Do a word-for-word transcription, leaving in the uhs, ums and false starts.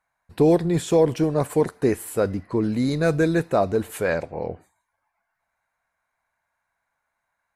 Torni sorge una fortezza di collina dell'età del ferro.